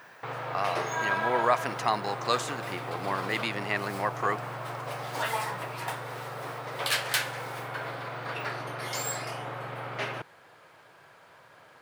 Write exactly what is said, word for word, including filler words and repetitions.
uh, you know, more rough and tumble, closer to the people, more maybe even handling more pro.